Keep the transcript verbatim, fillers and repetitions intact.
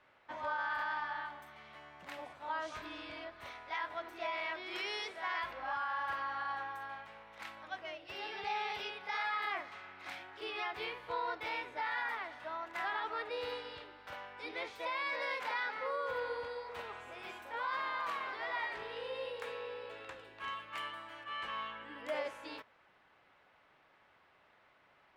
Pour franchir la frontière du savoir, recueillir l'héritage qui vient du fond des âges, dans l'harmonie d'une chaîne d'amour, c'est l'histoire de la vie. Le